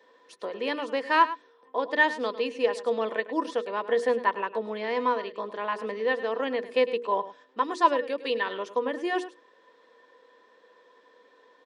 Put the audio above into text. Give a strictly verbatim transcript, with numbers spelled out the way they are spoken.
Esto el Día nos deja otras noticias, como el recurso que va a presentar la Comunidad de Madrid contra las medidas de ahorro energético. Vamos a ver qué opinan los comercios